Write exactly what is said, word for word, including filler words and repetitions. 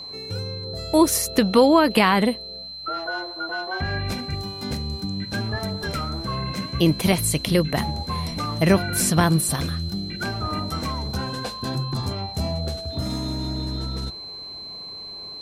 Ostbågar. Intresseklubben. Råttsvansarna.